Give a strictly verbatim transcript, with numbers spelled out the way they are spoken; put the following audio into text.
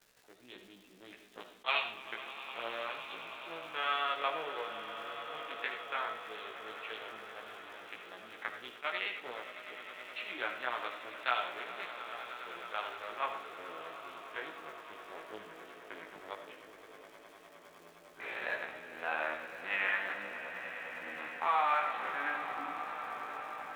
Così è l'infinito. Anche, eh, un lavoro molto interessante dove c'era la mia carnetta record. Ci andiamo ad ascoltare dal lavoro di Facebook, va bene.